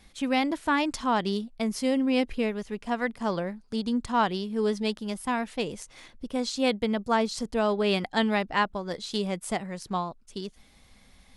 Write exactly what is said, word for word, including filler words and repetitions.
She ran to find Toddy and soon reappeared with recovered color, leading Toddy, who was making a sour face because she had been obliged to throw away an unripe apple that she had set her small teeth.